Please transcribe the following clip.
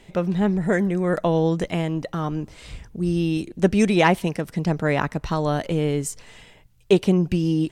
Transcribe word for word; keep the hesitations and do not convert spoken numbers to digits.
of member, new or old. And um, we, the beauty, I think, of contemporary a cappella is it can be